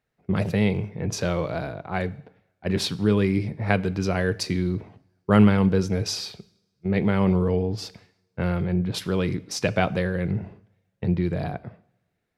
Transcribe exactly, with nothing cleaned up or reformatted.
my thing. And so uh, I I just really had the desire to run my own business, make my own rules, um, and just really step out there and and do that.